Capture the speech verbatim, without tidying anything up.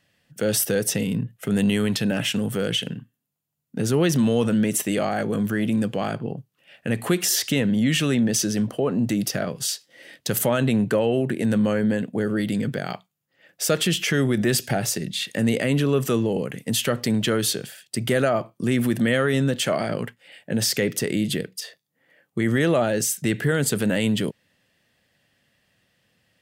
Verse thirteen from the New International Version. There's always more than meets the eye when reading the Bible, and a quick skim usually misses important details to finding gold in the moment we're reading about. Such is true with this passage and the angel of the Lord instructing Joseph to get up, leave with Mary and the child, and escape to Egypt. We realize the appearance of an angel